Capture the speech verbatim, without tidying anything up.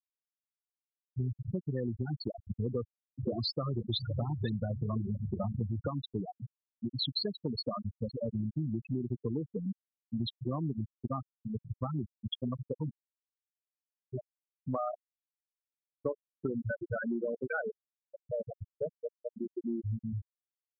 de perfecte realisatie eigenlijk, dat je als start-up dus gebaat bent bij verandering van gedrag, dat die kans voor jou. Een succesvolle start-up zoals Airbnb, dus je moet het verlof bent, en dus verandering van gedrag en het gevaarlijk is vanaf de grond. Ja, maar dat punt heb ik daar niet over rijden. Dat is het beste dat we nu